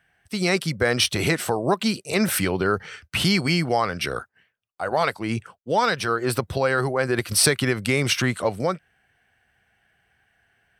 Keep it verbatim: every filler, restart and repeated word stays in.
the Yankee bench to hit for rookie infielder Pee Wee Waninger. Ironically, Waninger is the player who ended a consecutive game streak of one